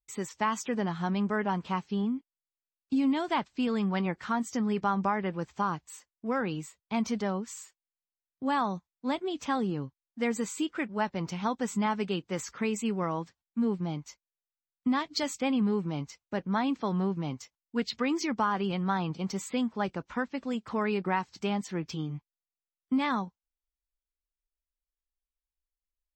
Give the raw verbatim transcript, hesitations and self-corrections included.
is faster than a hummingbird on caffeine? You know that feeling when you're constantly bombarded with thoughts, worries, antidotes? Well, let me tell you, there's a secret weapon to help us navigate this crazy world: movement. Not just any movement, but mindful movement, which brings your body and mind into sync like a perfectly choreographed dance routine. Now,